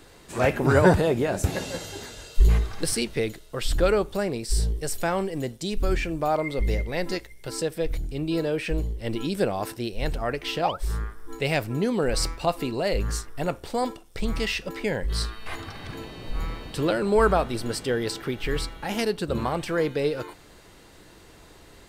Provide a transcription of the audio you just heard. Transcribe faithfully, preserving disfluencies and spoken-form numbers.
Like a real pig, yes. The sea pig, or Scotoplanes, is found in the deep ocean bottoms of the Atlantic, Pacific, Indian Ocean, and even off the Antarctic shelf. They have numerous puffy legs and a plump, pinkish appearance. To learn more about these mysterious creatures, I headed to the Monterey Bay Aquarium.